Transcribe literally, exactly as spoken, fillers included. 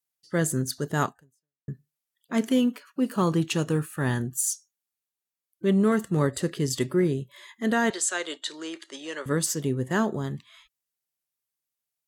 presence without concern. I think we called each other friends. When Northmore took his degree, and I decided to leave the university without one,